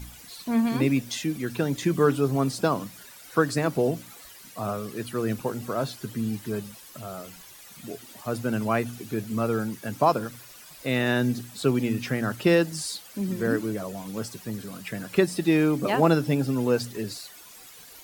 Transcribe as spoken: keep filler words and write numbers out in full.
Mm-hmm. Maybe two, you're killing two birds with one stone. For example, uh, it's really important for us to be good uh, husband and wife, a good mother and, and father. And so we need to train our kids. Mm-hmm. Very, we've got a long list of things we want to train our kids to do. But yep. one of the things on the list is